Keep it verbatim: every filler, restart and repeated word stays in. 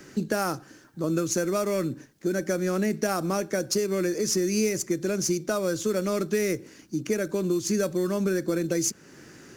donde observaron que una camioneta marca Chevrolet ese diez que transitaba de sur a norte y que era conducida por un hombre de cuarenta y cinco